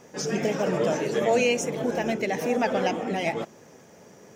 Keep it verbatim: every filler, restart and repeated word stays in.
Y tres dormitorios. Hoy es justamente la firma con la, la